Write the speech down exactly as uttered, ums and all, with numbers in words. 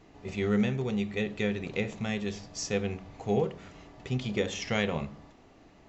If you remember, when you go to the F major seven chord, pinky goes straight on.